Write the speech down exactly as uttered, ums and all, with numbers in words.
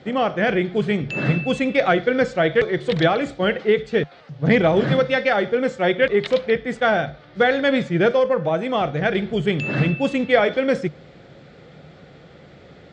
मारते हैं रिंकू सिंह। रिंकू सिंह के आईपीएल में स्ट्राइक रेट एक सौ बयालीस पॉइंट एक छह, वहीं राहुल तेवतिया के आईपीएल में स्ट्राइक रेट एक सौ तैंतीस का है। वेल्ड में भी सीधे तौर पर बाजी मारते हैं रिंकू सिंह। रिंकू सिंह के आईपीएल में